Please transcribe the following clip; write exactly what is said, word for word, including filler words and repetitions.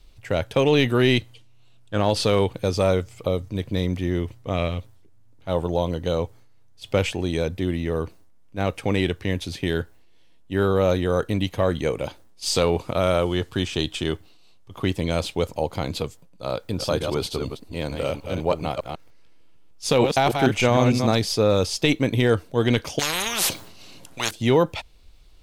track. Totally agree. And also, as I've, I've nicknamed you, uh, however long ago, especially uh, due to your now twenty-eight appearances here, you're uh, you're our IndyCar Yoda. So uh, we appreciate you bequeathing us with all kinds of uh, insights, wisdom, and uh, and whatnot. So after John's nice uh, statement here, we're going to close with your